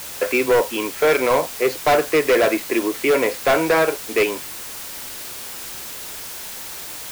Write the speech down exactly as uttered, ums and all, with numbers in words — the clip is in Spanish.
operativo Inferno es parte de la distribución estándar de Inferno.